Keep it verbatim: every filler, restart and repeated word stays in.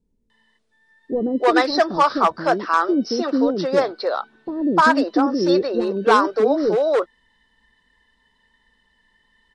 我们生活好课堂幸福志愿者八里庄西里朗读服务